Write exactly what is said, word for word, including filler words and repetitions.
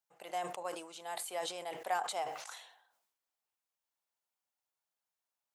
sempre tempo poi di cucinarsi la cena, il pranzo, cioè